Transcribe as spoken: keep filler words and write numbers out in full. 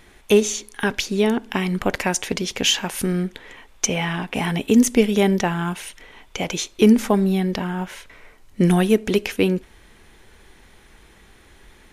Ich habe hier einen Podcast für dich geschaffen, der gerne inspirieren darf, der dich informieren darf, neue Blickwinkel